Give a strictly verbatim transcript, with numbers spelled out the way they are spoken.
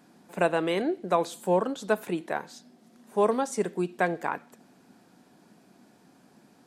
Fredament dels forns de frites. Forma circuit tancat.